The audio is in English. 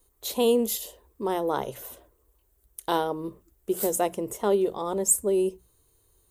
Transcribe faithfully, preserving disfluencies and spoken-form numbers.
changed my life. Um, because I can tell you honestly,